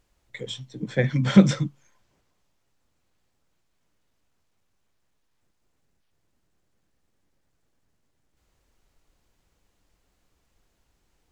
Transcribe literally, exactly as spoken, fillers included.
عشان تبقى فاهم برضه.